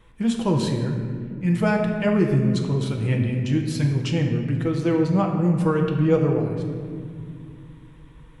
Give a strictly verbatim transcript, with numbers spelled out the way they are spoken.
It is close here. In fact, everything was close at hand in Jude's single chamber because there was not room for it to be otherwise.